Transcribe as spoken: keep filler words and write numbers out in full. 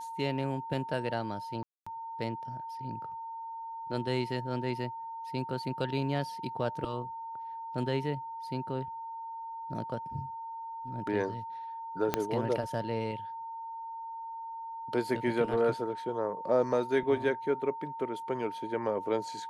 tiene un pentagrama, cinco, penta, cinco. ¿Dónde dice? ¿Dónde dice? Cinco, cinco líneas y cuatro. ¿Dónde dice? Cinco, no, cuatro. No, Bien. entonces, La es que no segunda. alcanza a leer. Pensé Tengo que que ya lo poner había que. seleccionado. Además de No. Goya, ¿qué otro pintor español se llamaba Francisco